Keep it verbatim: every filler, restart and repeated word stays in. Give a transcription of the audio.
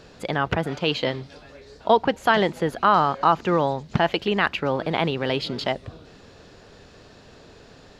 in our presentation. Awkward silences are, after all, perfectly natural in any relationship.